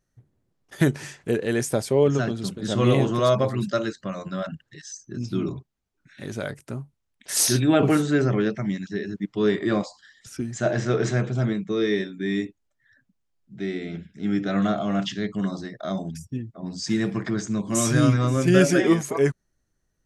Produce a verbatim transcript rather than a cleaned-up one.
Él, él- él está solo con sus Exacto. Y solo, o solo pensamientos, va con para sus... preguntarles para dónde van. Es, es Ujú, duro. exacto. Creo que igual por eso Uf, se desarrolla también ese, ese tipo de, digamos, sí. esa- eso- ese pensamiento de él de, de invitar a una, a una chica que conoce a un, Sí. a un cine porque pues no conoce a dónde Sí, van a sí, entrar sí, de uf, esto.